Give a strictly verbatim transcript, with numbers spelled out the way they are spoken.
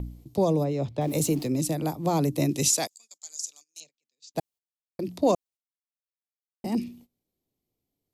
puoluejohtajan esiintymisellä vaalitentissä, kuinka paljon sillä on merkitystä puolueen?